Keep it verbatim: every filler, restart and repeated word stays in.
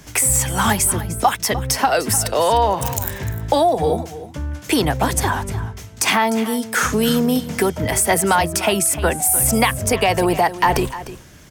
slice of buttered toast, oh, or peanut butter. Tangy, creamy goodness as my taste buds snap together with that added